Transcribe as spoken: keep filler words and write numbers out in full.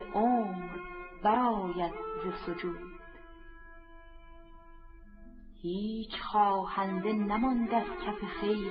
عمر برآید ز سجود. هیچ خواهنده نماند از کف خیر